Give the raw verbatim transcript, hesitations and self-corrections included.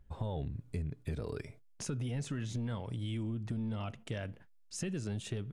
home in Italy? So the answer is no. You do not get citizenship